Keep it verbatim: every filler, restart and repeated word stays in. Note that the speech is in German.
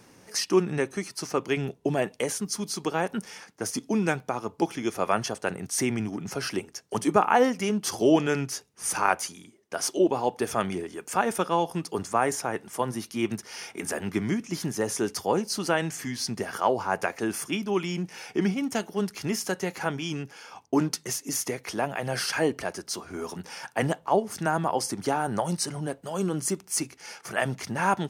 sechs Stunden in der Küche zu verbringen, um ein Essen zuzubereiten, das die undankbare, bucklige Verwandtschaft dann in zehn Minuten verschlingt. Und über all dem thronend Vati, das Oberhaupt der Familie, Pfeife rauchend und Weisheiten von sich gebend, in seinem gemütlichen Sessel treu zu seinen Füßen der Rauhaardackel Fridolin, im Hintergrund knistert der Kamin und es ist der Klang einer Schallplatte zu hören, eine Aufnahme aus dem Jahr neunzehnhundertneunundsiebzig von einem Knaben